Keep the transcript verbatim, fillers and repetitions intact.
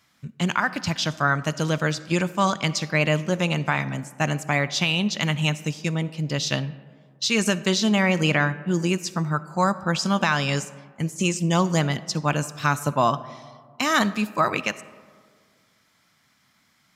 an architecture firm that delivers beautiful, integrated living environments that inspire change and enhance the human condition. She is a visionary leader who leads from her core personal values and sees no limit to what is possible. And before we get